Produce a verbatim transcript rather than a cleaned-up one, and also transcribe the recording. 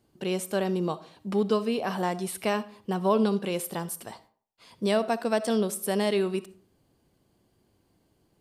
priestore mimo budovy a hľadiska na voľnom priestranstve. Neopakovateľnú scenériu vytvorili